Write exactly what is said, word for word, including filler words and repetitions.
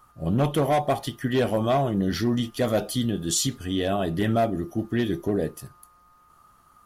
On notera particulièrement une jolie cavatine de Cyprien et d'aimables couplets de Colette.